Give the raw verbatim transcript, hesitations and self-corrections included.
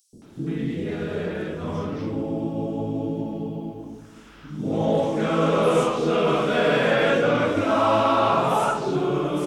Priait un jour, mon cœur se fait de glace.